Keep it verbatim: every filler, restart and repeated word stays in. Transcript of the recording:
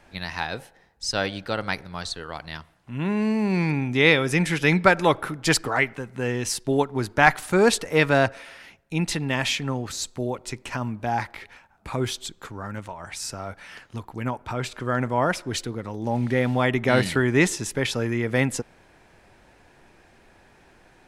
you're going to have. So you got to make the most of it right now. Mm, yeah, it was interesting. But look, just great that the sport was back. First ever international sport to come back post-coronavirus. So, look, we're not post-coronavirus. We've still got a long damn way to go mm. through this, especially the events